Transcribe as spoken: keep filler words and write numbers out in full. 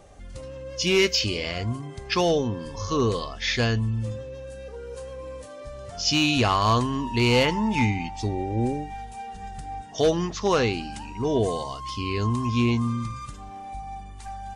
阶前众鹤深。夕阳连雨足，空翠落庭阴。